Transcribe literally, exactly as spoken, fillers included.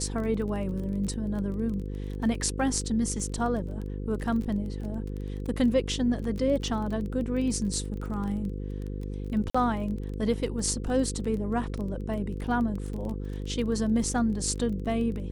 hurried away with her into another room, and expressed to Missus Tulliver, who accompanied her, the conviction that the dear child had good reasons for crying, implying that if it was supposed to be the rattle that baby clamoured for, she was a misunderstood baby,